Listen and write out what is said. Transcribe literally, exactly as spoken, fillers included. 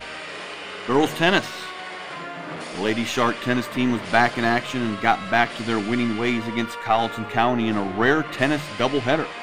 Girls tennis. The Lady Shark tennis team was back in action and got back to their winning ways against Colleton County in a rare tennis doubleheader.